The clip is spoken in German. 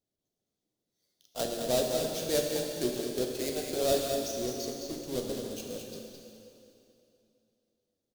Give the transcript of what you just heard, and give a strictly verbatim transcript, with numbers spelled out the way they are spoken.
Einen weiteren Schwerpunkt bildet der Themenbereich Museums- und Kulturmanagement.